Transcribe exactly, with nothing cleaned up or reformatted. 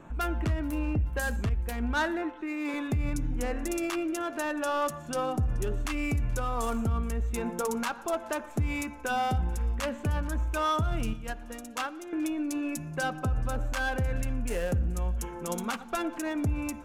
Van cremitas, me cae mal el tilín y el niño del Oxxo. Diosito, no me siento una potaxita, que sano estoy, ya tengo a mi minita pa' pasar el invierno, no más pan cremita.